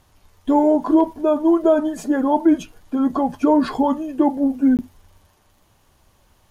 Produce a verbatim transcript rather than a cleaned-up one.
To okropna nuda nic nie robić, tylko wciąż chodzić do budy.